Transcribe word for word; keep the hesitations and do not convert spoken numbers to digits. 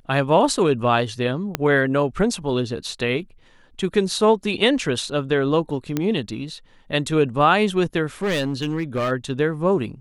I have also advised them, where no principle is at stake, to consult the interests of their local communities and to advise with their friends in regard to their voting.